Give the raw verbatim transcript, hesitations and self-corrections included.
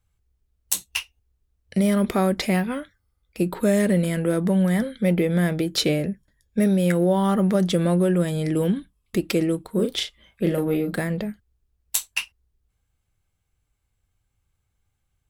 Nian Pau Terra, Kikwere ni andu abongwen medwe ma bichel. Mimi war bo jomogo luenyi lum, pikelu kuch, ilowo Uganda.